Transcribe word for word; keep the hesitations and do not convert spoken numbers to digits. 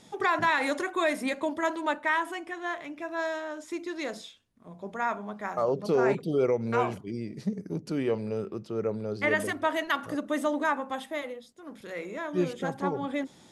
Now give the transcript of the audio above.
Comprando, ah, e outra coisa, ia comprando uma casa em cada, em cada sítio desses. Ou comprava uma Ah, casa, o não teu, o sei. teu Euromilhões Não. e o teu, Euromilhões- o teu Euromilhões ia Era bem. sempre a render, não, porque depois alugava para as férias. Tu não percebes, Ias eles já estavam a cá. render.